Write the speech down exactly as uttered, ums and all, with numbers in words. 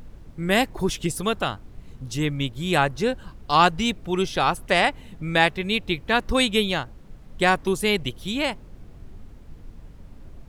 में खुशकिस्मत आं जे मिगी अज्ज "आदिपुरुष" आस्तै मैटिनी टिकटां थ्होई गेइयां। क्या तुसें एह् दिक्खी ऐ?